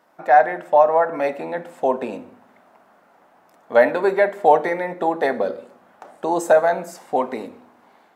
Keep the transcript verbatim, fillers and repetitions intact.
carried forward, making it fourteen. When do we get fourteen in two table? two sevens, fourteen.